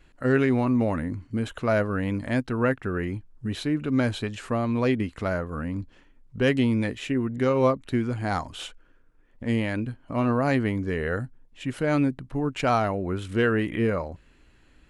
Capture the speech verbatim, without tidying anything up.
Early one morning, Miss Clavering at the rectory received a message from Lady Clavering begging that she would go up to the house, and, on arriving there, she found that the poor child was very ill.